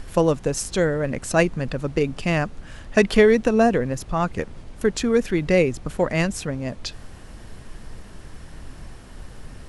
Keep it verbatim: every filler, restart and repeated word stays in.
full of the stir and excitement of a big camp, had carried the letter in his pocket for two or three days before answering it.